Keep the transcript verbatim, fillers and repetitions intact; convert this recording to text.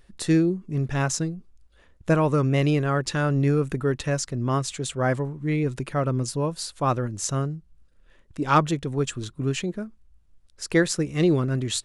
Two, in passing, that although many in our town knew of the grotesque and monstrous rivalry of the Karamazovs, father and son, the object of which was Grushenka, scarcely anyone understood